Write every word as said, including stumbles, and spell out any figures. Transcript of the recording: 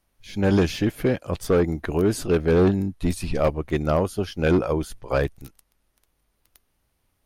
Schnelle Schiffe erzeugen größere Wellen, die sich aber genauso schnell ausbreiten.